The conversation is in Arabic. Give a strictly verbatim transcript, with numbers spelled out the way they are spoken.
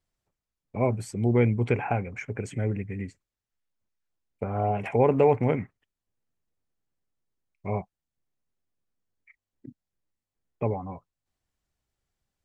اه بس موبايل بوتل حاجه مش فاكر اسمها إيه بالانجليزي. فالحوار دوت مهم. اه طبعا اه.